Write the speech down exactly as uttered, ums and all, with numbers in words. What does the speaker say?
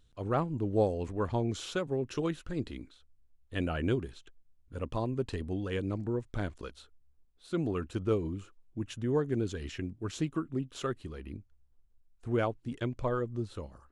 Around the walls were hung several choice paintings, and I noticed that upon the table lay a number of pamphlets, similar to those which the organization were secretly circulating throughout the Empire of the Tsar.